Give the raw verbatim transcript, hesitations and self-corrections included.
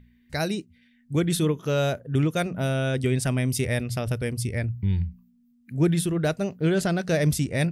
kali gue disuruh ke dulu kan uh, join sama M C N, salah satu M C N. Hmm. Gue disuruh datang udah sana ke M C N,